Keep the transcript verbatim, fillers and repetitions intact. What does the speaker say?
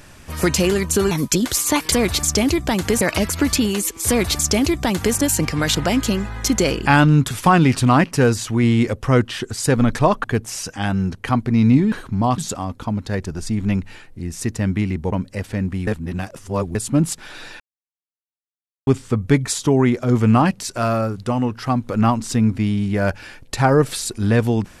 For tailored solutions and deep sector, search Standard Bank Business expertise. Search Standard Bank Business and Commercial Banking today. And finally tonight, as we approach seven o'clock, markets and company news. Markets, our commentator this evening is Sitembili from F N B Investments. With the big story overnight, uh, Donald Trump announcing the uh, tariffs leveled